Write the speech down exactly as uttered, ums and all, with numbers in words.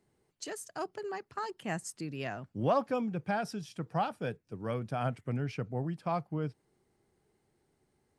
just opened my podcast studio. Welcome to Passage to Profit, the road to entrepreneurship, where we talk with